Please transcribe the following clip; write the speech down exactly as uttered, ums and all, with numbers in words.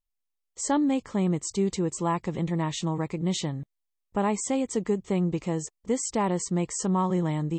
Some may claim it's due to its lack of international recognition. But I say it's a good thing because this status makes Somaliland the